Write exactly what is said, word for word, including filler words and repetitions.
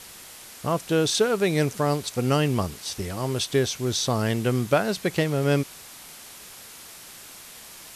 After serving in France for nine months, the armistice was signed and Baz became a member